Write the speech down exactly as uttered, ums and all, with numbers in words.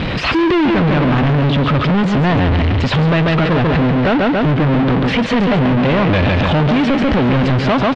삼 배 이상이라고 말하는 게 좀 그렇긴 하지만 정말 과거 나타났던 이병헌도 세 차례가 있는데요. 네. 거기에서부터 이어져서